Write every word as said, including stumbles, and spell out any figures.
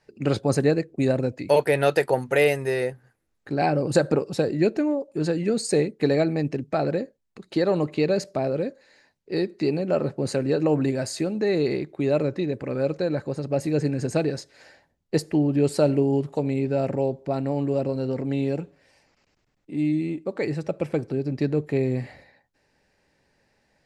responsabilidad de cuidar de ti. O que no te comprende. Claro, o sea, pero, o sea, yo tengo, o sea, yo sé que legalmente el padre, pues, quiera o no quiera, es padre, eh, tiene la responsabilidad, la obligación de cuidar de ti, de proveerte las cosas básicas y necesarias. Estudios, salud, comida, ropa, ¿no? Un lugar donde dormir. Y, ok, eso está perfecto. Yo te entiendo que